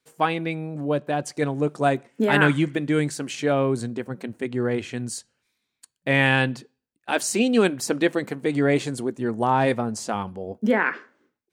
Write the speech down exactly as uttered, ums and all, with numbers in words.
finding what that's going to look like. Yeah. I know you've been doing some shows in different configurations, and I've seen you in some different configurations with your live ensemble. Yeah.